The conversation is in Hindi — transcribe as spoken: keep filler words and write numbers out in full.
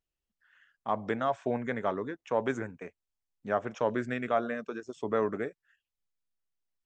आप बिना फोन के निकालोगे चौबीस घंटे, या फिर चौबीस नहीं निकालने हैं तो जैसे सुबह उठ गए